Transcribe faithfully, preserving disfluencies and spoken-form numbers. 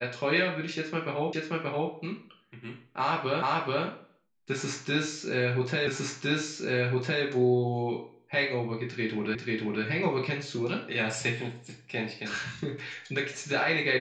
eher teuer, würde ich jetzt mal behaupten, jetzt mal behaupten. Mhm. Aber, aber, das ist das äh, Hotel, das ist das äh, Hotel, wo Hangover gedreht wurde, gedreht wurde. Hangover kennst du, oder? Ja, safe, kenn ich, kenn ich. Und da gibt es der eine geile